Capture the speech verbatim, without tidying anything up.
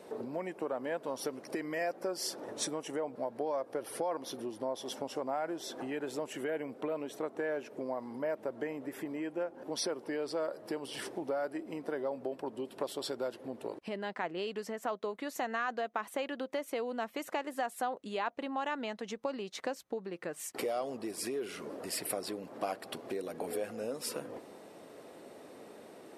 monitoramento, nós temos que ter metas. Se não tiver uma boa performance dos nossos funcionários e eles não tiverem um plano estratégico, uma meta bem definida, com certeza temos dificuldade em entregar um bom produto para a sociedade como um todo. Renan Calheiros ressaltou que o Senado é parceiro do T C U na fiscalização e aprimoramento de políticas públicas. Que há um desejo de se fazer um pacto pela governança,